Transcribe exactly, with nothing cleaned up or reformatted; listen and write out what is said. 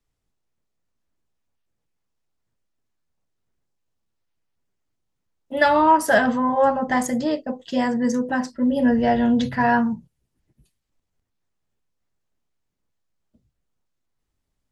Nossa, eu vou anotar essa dica, porque às vezes eu passo por Minas viajando de carro.